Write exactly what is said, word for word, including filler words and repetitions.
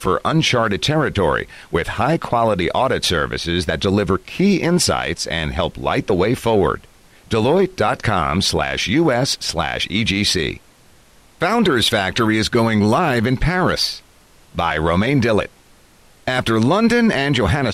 for uncharted territory with high-quality audit services that deliver key insights and help light the way forward. Deloitte.com slash US slash EGC. Founders Factory is going live in Paris by Romain Dillet. After London and Johannesburg,